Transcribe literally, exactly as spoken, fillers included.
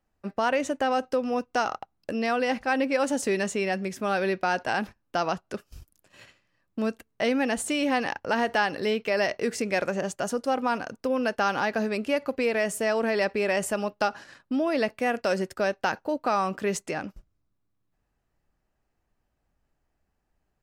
parissa tavattu, mutta ne oli ehkä ainakin osa syynä siinä, että miksi me ollaan ylipäätään tavattu. Mutta ei mennä siihen, lähdetään liikkeelle yksinkertaisesta. Sut varmaan tunnetaan aika hyvin kiekkopiireissä ja urheilijapiireissä, mutta muille kertoisitko, että kuka on Christian?